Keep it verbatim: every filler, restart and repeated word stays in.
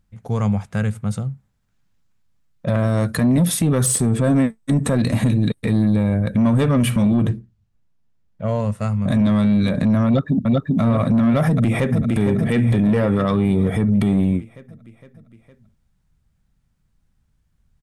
كورة محترف مثلا؟ آه كان نفسي، بس فاهم انت ال- ال- ال- الموهبة مش موجودة. اه فاهمك. انما ال... انما الواحد الواحد اه انما الواحد بيحب بيحب اللعب أوي، بيحب ي-